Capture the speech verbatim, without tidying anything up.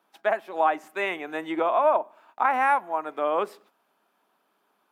specialized thing, and then you go, oh, I have one of those.